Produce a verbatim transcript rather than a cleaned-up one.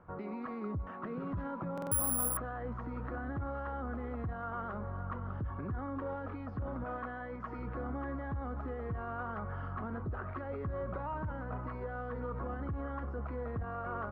Inavyohamasika nawaonea, nabaki soma nahisi kama naotea. Wanataka iwe bahati yao ilo kwani inatokea.